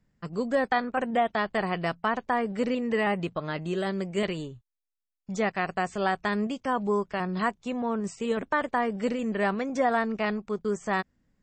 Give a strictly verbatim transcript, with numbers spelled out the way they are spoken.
Gugatan perdata terhadap Partai Gerindra di Pengadilan Negeri Jakarta Selatan dikabulkan. Hakim Monsiur Partai Gerindra menjalankan putusan